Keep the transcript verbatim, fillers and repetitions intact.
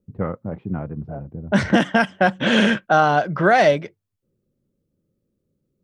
Actually, no, I didn't say that, did I? uh, Greg,